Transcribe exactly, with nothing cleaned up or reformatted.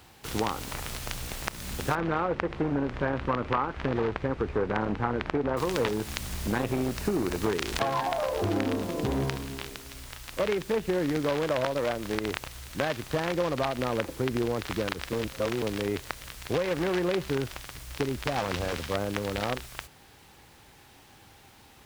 one. The time now is sixteen minutes past one o'clock. Saint Louis temperature downtown at sea level is ninety-two degrees. Eddie Fisher, Hugo Winterhalter, and the Magic Tango. And about now, let's preview once again the Spoon Show in the way of new releases. Kitty Callan has a brand new one out.